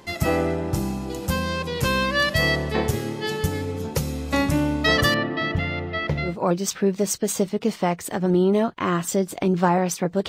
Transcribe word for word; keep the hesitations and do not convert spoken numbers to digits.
Or disprove the specific effects of amino acids and virus replication.